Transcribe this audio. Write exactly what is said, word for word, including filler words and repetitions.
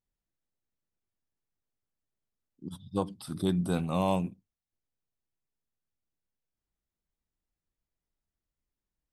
بالظبط جدا اه.